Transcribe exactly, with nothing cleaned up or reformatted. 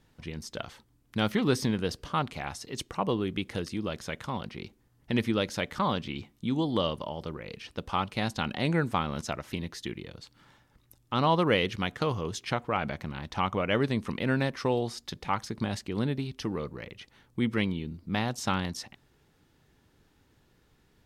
and stuff. Now, if you're listening to this podcast, it's probably because you like psychology. And if you like psychology, you will love All the Rage, the podcast on anger and violence out of Phoenix Studios. On All the Rage, my co-host Chuck Rybeck and I talk about everything from internet trolls to toxic masculinity to road rage. We bring you mad science.